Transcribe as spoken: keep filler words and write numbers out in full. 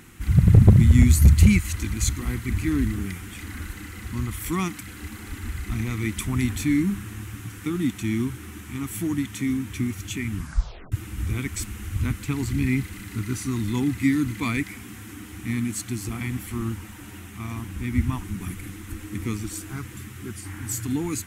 We use the teeth to describe the gearing range. On the front, I have a twenty-two, a thirty-two, and a forty-two tooth chain lock. That, ex that tells me that this is a low geared bike and it's designed for uh, maybe mountain biking, because it's, it's, it's the lowest